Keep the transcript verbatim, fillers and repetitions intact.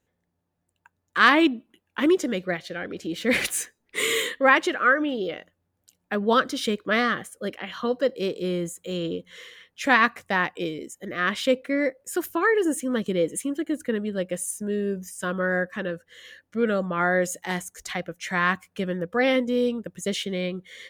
I I need to make Ratchet Army t-shirts. Ratchet Army, I want to shake my ass. Like, I hope that it is a track that is an ass shaker. So far, it doesn't seem like it is. It seems like it's going to be like a smooth summer kind of Bruno Mars-esque type of track, given the branding, the positioning,